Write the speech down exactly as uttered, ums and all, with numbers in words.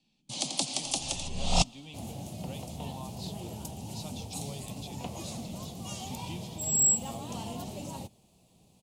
Doing with grateful hearts, such joy and generosity to give to the Lord.